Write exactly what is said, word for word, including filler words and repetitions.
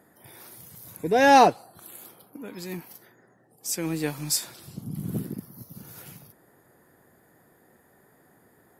Kudai ya? Kudai bizi sengaja mas.